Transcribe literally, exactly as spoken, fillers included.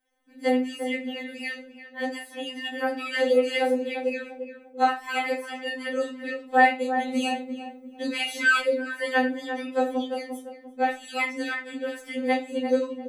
But he has not been trusted that he will.